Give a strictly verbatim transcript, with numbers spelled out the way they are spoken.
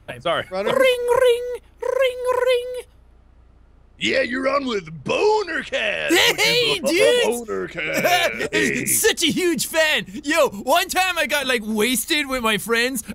Sorry. Runner. Ring, ring, ring, ring. Yeah, you're on with Boner Cat. Hey, dude! Boner Cat. Hey. Such a huge fan. Yo, one time I got like wasted with my friends.